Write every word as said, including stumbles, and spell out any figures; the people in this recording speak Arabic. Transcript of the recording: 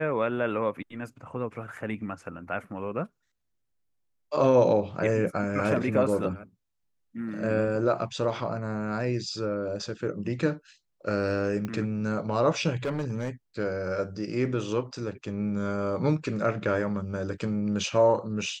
ولا اللي هو في ناس بتاخدها وتروح الخليج مثلا؟ انت عارف الموضوع ده؟ اه اه في عار- ناس ما بتروحش عارف امريكا الموضوع ده. اصلا. امم. آه لا بصراحة أنا عايز آه، أسافر أمريكا. آه امم. يمكن ما أعرفش هكمل هناك آه قد إيه بالظبط، لكن آه ممكن أرجع يوما ما، لكن مش ها مش